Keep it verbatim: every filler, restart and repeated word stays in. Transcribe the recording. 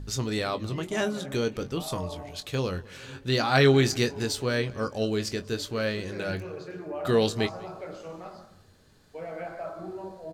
some of the albums. I'm like, yeah, this is good, but those songs are just killer. The I Always Get This Way, or Always Get This Way, and uh, Girls Make